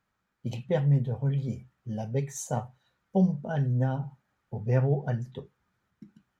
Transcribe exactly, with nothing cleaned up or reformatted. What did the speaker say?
Il permet de relier la Bexa Pompalina au Bairro Alto.